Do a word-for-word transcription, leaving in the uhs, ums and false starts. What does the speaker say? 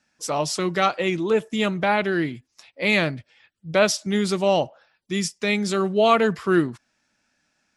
It's also got a lithium battery. And best news of all, these things are waterproof.